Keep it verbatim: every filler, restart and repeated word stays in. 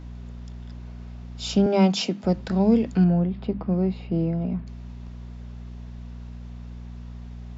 щенячий патруль мультик в эфире